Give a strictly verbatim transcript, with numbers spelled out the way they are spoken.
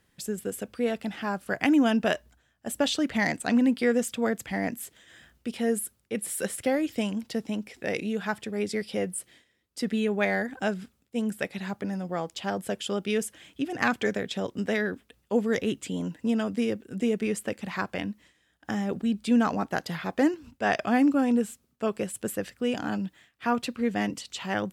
Is this Apriya can have for anyone, but especially parents. I'm going to gear this towards parents because it's a scary thing to think that you have to raise your kids to be aware of things that could happen in the world. Child sexual abuse, even after they're children, they're over eighteen, you know, the, the abuse that could happen. Uh, we do not want that to happen, but I'm going to focus specifically on how to prevent child